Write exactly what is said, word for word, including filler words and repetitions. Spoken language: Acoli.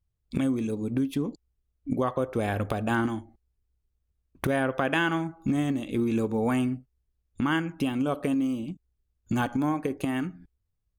me wi lobo ducu gwoko twero pa dano. Twero pa dano ngene i wi lobo weng, man tyen lokke ni ngat mo keken